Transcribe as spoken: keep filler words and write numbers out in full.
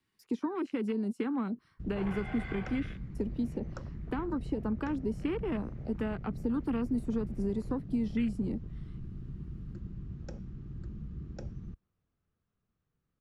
С Кишом вообще отдельная тема. Да, я не заткнусь про Киш, терпите. Там вообще, там каждая серия — это абсолютно разный сюжет, это зарисовки из жизни.